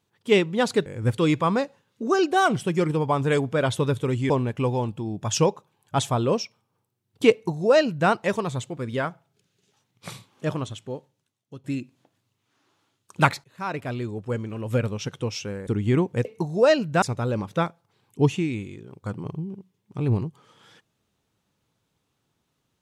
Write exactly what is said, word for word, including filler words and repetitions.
Και μιας και δεν το είπαμε, well done στο Γιώργο τον Παπανδρέου που πέρασε στο δεύτερο γύρο των εκλογών του Πασόκ, ασφαλώς. Και well done, έχω να σας πω, παιδιά, έχω να σας πω ότι. Εντάξει, χάρηκα λίγο που έμεινε ο Λοβέρδος εκτός ε, του γύρου. Ε, well done, να τα λέμε αυτά. Όχι κάτι, αλλήμωνο.